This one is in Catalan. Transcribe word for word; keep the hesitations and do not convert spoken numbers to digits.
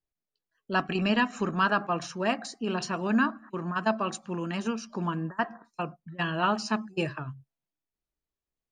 La primera formada pels suecs i la segona formada pels polonesos comandat pel general Sapieha.